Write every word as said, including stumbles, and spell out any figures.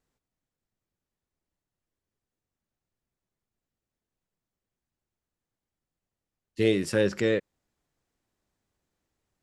Sí, sabes que